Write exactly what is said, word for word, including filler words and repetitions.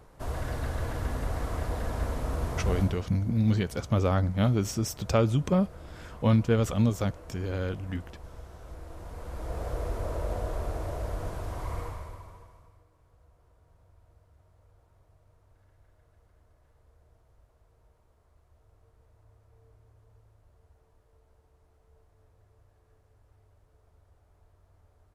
scheuen dürfen, muss ich jetzt erstmal sagen. Ja, das ist total super und wer was anderes sagt, der lügt.